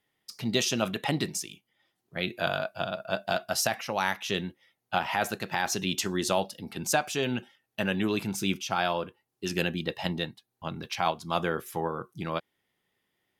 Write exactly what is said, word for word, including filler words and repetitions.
condition of dependency, right? Uh, a, a, a sexual action uh, has the capacity to result in conception, and a newly conceived child is going to be dependent on the child's mother for, you know,